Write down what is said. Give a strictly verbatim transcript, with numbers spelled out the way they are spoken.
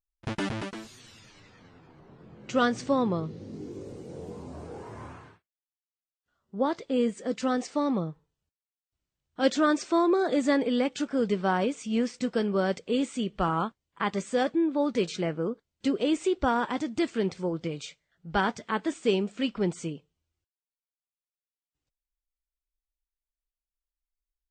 Transformer. What is a transformer? A transformer is an electrical device used to convert A C power at a certain voltage level to A C power at a different voltage, but at the same frequency.